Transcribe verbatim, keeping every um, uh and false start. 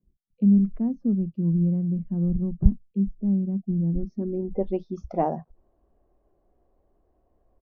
En el caso de que hubieran dejado ropa, esta era cuidadosamente registrada.